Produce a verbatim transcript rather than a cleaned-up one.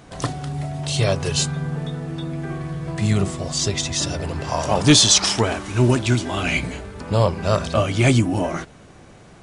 He had this beautiful sixty-seven Impala. Oh, this is crap. You know what? You're lying. No, I'm not. Oh, uh, yeah, you are.